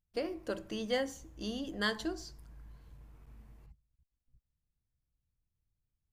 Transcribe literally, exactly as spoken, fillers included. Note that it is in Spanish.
¿Qué? Tortillas y nachos.